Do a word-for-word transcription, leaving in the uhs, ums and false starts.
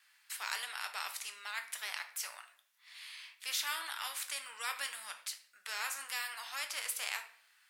vor allem aber auf die Marktreaktion. Wir schauen auf den Robinhood Börsengang. Heute ist der